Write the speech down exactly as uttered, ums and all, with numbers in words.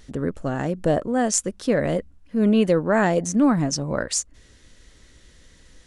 the reply, but less the curate, who neither rides nor has a horse.